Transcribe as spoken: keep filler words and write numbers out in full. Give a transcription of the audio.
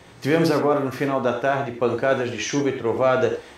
Tivemos agora no final da tarde pancadas de chuva e trovada